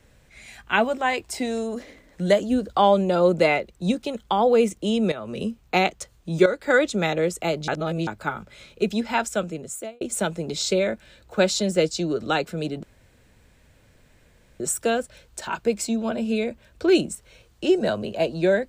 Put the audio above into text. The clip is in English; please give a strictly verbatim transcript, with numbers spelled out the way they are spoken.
I would like to let you all know that you can always email me at yourcouragematters at gmail dot com. If you have something to say, something to share, questions that you would like for me to discuss, topics you want to hear, please email me at your